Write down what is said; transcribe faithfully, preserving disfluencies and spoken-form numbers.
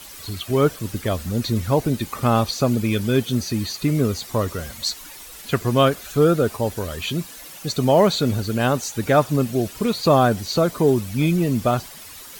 has worked with the government in helping to craft some of the emergency stimulus programs. To promote further cooperation, Mister Morrison has announced the government will put aside the so-called union bus